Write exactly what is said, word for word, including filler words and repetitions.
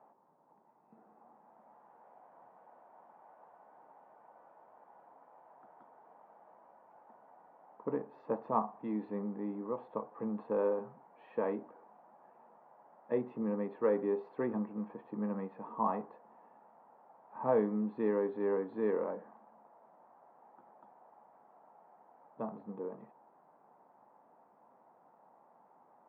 Got it set up using the Rostock printer shape, eighty millimeter radius, three hundred fifty millimeter height, home zero zero zero. That doesn't do anything.